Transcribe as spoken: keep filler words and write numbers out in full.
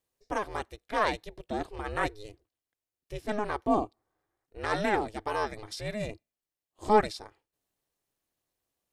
πραγματικά εκεί που το έχουμε ανάγκη. Τι θέλω να πω? Να λέω, για παράδειγμα, Siri, χώρισα.